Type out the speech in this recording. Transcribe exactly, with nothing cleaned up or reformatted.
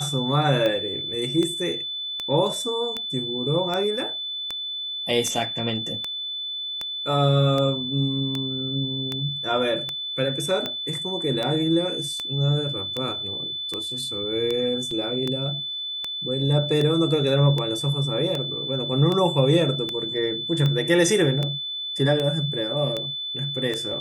Su madre, me dijiste oso, tiburón, águila. Exactamente. Ah, mm, a ver, para empezar, es como que el águila es una ave rapaz, ¿no? Entonces, a ver, es la águila vuela, pero no creo que duerma con los ojos abiertos. Bueno, con un ojo abierto, porque, pucha, ¿de qué le sirve, no? Si el águila es depredador, no es presa.